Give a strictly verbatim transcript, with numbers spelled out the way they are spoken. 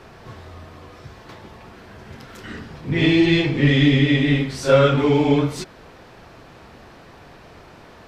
Nimic să nu-ți